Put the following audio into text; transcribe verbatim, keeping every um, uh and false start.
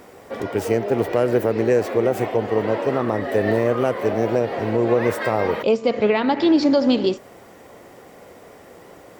El presidente de los padres de familia de escuela se comprometen a mantenerla, a tenerla en muy buen estado. Este programa que inició en dos mil diez.